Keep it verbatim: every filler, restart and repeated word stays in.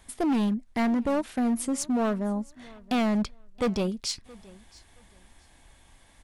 the name Annabel Frances Morville, and the date.